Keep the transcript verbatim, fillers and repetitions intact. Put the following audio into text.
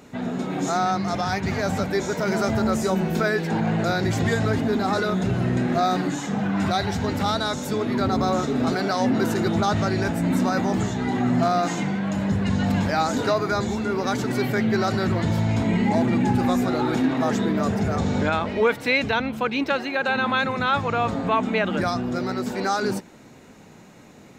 Ähm, aber eigentlich erst nachdem Britta gesagt hat, dass sie auf dem Feld äh, nicht spielen möchte in der Halle. Ähm, kleine spontane Aktion, die dann aber am Ende auch ein bisschen geplant war die letzten zwei Wochen. Ähm, ja, ich glaube, wir haben einen guten Überraschungseffekt gelandet und auch eine gute Waffe dadurch in ein paar Spielen gehabt. Ja. Ja, U F C dann verdienter Sieger deiner Meinung nach oder war mehr drin? Ja, wenn man das Finale ist.